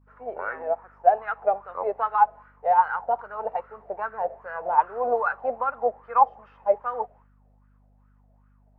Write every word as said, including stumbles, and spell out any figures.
تسالني اكرم توفيق طبعا يعني اعتقد هو اللي هيكون في جبهه معلول، واكيد برضو كيروش مش هيفوت